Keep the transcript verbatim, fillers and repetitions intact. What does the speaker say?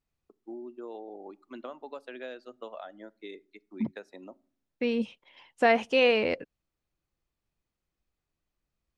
tuyo. Y comentame un poco acerca de esos dos años que, que estuviste haciendo. Sí, sabes que